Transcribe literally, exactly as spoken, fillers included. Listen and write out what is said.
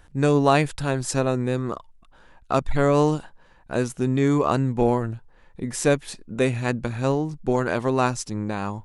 no lifetime set on them apparel as the new unborn, except they had beheld born everlasting now.